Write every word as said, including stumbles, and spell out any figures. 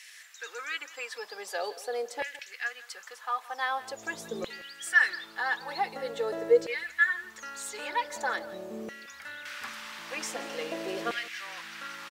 But we're really pleased with the results, and in total it only took us half an hour to press them. So, uh, we hope you've enjoyed the video, and see you next time. Recently, the Hydro